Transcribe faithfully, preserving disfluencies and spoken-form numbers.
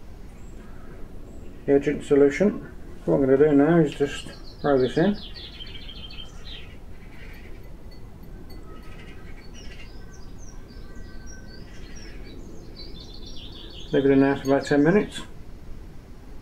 detergent solution. What I'm going to do now is just throw this in. Leave it in there for about ten minutes.